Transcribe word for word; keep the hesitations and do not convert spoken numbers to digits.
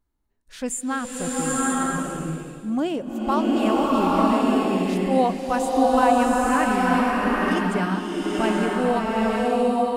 шестнадцатый. Мы вполне уверены, что поступаем правильно, идя по Его